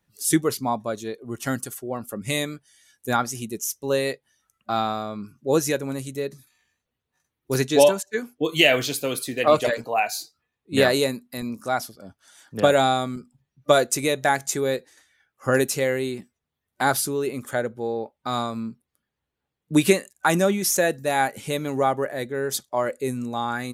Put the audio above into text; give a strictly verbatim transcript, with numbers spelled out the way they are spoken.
super small budget. Return to Form from him. Then obviously he did Split. Um, what was the other one that he did? Was it just well, those two? Well, yeah, it was just those two that he okay. jumped in Glass. Yeah, yeah, yeah and, and Glass was. Uh, yeah. But um, but to get back to it, Hereditary, absolutely incredible. Um, we can. I know you said that him and Robert Eggers are in line